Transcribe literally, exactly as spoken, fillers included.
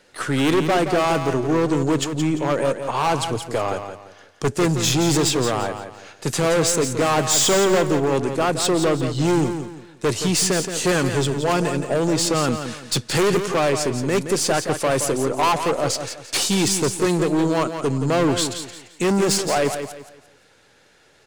created by God, but a world in which we are at odds with God. But then Jesus arrived to tell us that God so loved the world, that God so loved you, that he sent him, his one and only Son, to pay the price and make the sacrifice that would offer us peace, the thing that we want the most in this life,